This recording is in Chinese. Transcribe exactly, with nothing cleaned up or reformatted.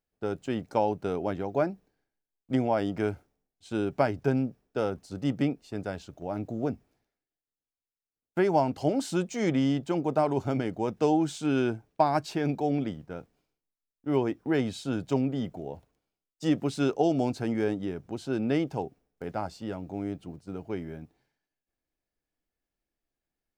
的最高的外交官，另外一个是拜登的子弟兵，现在是国安顾问。飞往同时距离中国大陆和美国都是八千公里的瑞瑞士中立国，既不是欧盟成员，也不是 NATO 北大西洋公约组织的会员。